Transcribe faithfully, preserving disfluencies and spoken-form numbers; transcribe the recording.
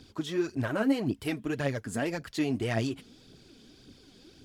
ろくじゅうななねんにテンプル大学在学中に出会い